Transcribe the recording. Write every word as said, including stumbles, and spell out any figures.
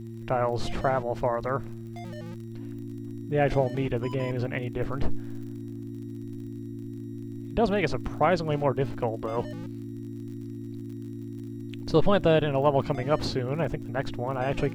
tiles travel farther. The actual meat of the game isn't any different. It does make it surprisingly more difficult, though. To the point that in a level coming up soon, I think the next one, I actually